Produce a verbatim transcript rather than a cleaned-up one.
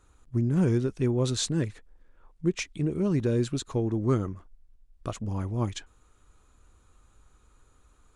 We know that there was a snake, which in early days was called a worm. But why white?